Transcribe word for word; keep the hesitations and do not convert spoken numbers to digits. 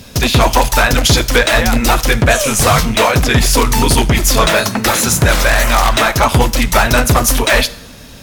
Ich auch auf deinem Shit beenden. Nach dem Battle sagen Leute, ich soll nur so Beats verwenden. Das ist der Banger am Mic, ach und die Weinlines fandst du echt